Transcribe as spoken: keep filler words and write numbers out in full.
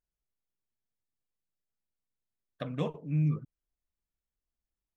Cầm đốt ngửa.